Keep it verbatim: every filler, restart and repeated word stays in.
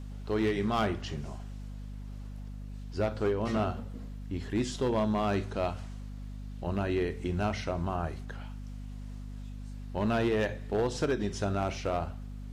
to je i majčino. Zato je ona i Hristova majka, ona je i naša majka. Ona je posrednica naša